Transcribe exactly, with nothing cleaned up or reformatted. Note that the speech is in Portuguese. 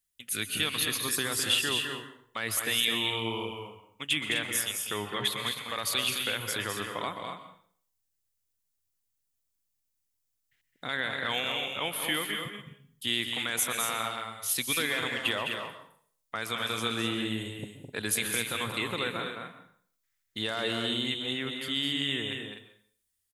Aqui, eu não sei se você já assistiu, mas tem o um de guerra, assim, que eu gosto muito, Corações de Ferro, você já ouviu falar? Cara, é um, é um filme que começa na Segunda Guerra Mundial, mais ou menos ali, eles enfrentando Hitler, né? E aí meio que